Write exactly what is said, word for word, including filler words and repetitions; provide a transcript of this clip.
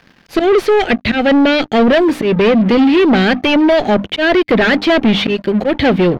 સોળસો અઠ્ઠાવનમાં ઔરંગઝેબે દિલ્હીમાં તેમનો ઔપચારિક રાજ્યાભિષેક ગોઠવ્યો.